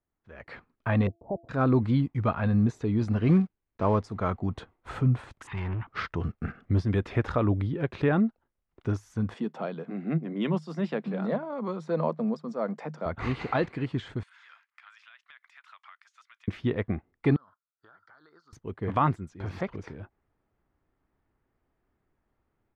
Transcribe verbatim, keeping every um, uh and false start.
Werk. Eine Tetralogie über einen mysteriösen Ring dauert sogar gut fünfzehn Stunden. Müssen wir Tetralogie erklären? Das sind vier Teile. Mhm. Mir musst du es nicht erklären. Ja, aber ist ja in Ordnung, muss man sagen. Tetra. Griech, altgriechisch für vier. Kann man sich leicht merken. Tetrapack ist das mit den vier Ecken. Genau. Ja, geile Eselsbrücke. Wahnsinns Eselsbrücke. Perfekt.